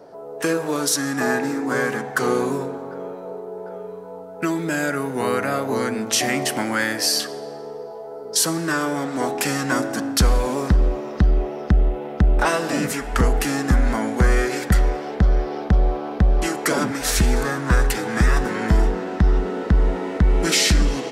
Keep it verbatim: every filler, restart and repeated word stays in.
There wasn't anywhere to go. No matter what, I wouldn't change my ways. So now I'm walking out the door. I leave you broken in my wake. You got me feeling like an animal. Wish you